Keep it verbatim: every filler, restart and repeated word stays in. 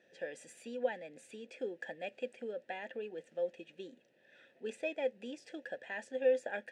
C one and C two connected to a battery with voltage V. We say that these two capacitors are